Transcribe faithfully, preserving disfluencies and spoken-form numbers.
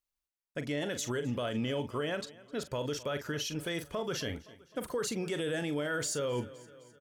Again, it's written by Neil Grant and is published by Christian Faith Publishing. Of course, you can get it anywhere, so